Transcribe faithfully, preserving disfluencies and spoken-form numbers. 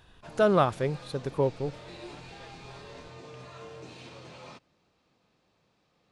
"I've done laughing," said the corporal.